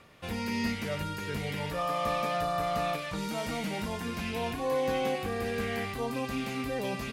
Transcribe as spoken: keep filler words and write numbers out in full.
なんてものが今のもの好きを持ってこの狐を